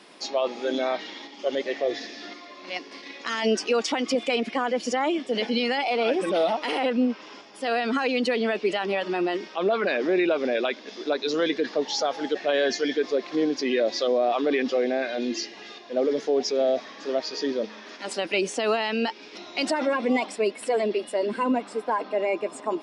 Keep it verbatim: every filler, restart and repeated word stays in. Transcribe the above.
rather than uh, try to make it close. Brilliant. And your twentieth game for Cardiff today. I don't know if you knew that. It is. I didn't know that. Um, so um, how are you enjoying your rugby down here at the moment? I'm loving it, really loving it. Like, like there's a really good coaching staff, really good players, really good like community here. So uh, I'm really enjoying it, and you know, looking forward to, uh, to the rest of the season. That's lovely. So um, in Tyburn Abbott next week, still unbeaten. How much is that going to give us confidence?